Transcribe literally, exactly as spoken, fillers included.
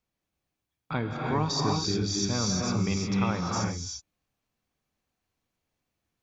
I've crossed these sands many times.